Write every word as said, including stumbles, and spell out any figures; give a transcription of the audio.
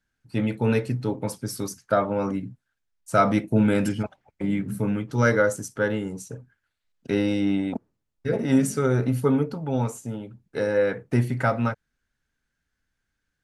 porque me conectou com as pessoas que estavam ali, sabe, comendo junto comigo. Foi muito legal essa experiência. E é isso, e foi muito bom, assim, é, ter ficado na